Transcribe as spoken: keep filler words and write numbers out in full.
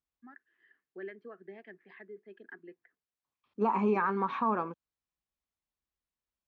والّا أنتِ واخداها كان في حد ساكن قبلِك؟ لأ هي على المحارة مش